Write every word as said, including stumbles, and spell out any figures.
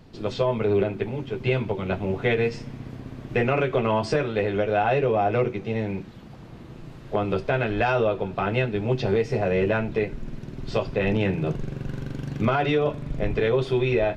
los hombres durante mucho tiempo con las mujeres, de no reconocerles el verdadero valor que tienen cuando están al lado, acompañando y muchas veces adelante, sosteniendo. Mario entregó su vida